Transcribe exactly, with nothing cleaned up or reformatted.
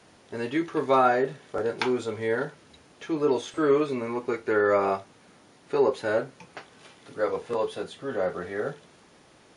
And they do provide, if I didn't lose them here, two little screws, and they look like they're uh, Phillips head. I'll grab a Phillips head screwdriver here.